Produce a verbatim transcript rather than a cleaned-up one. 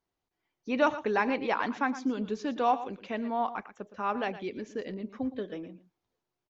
Jedoch gelangen ihr anfangs nur in Düsseldorf und Canmore akzeptable Ergebnisse in den Punkterängen.